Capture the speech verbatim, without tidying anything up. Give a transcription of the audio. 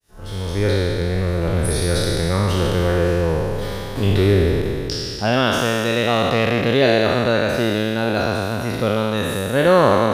Además, el delegado territorial de la Junta de Castilla y León, San Francisco Hernández Herrero,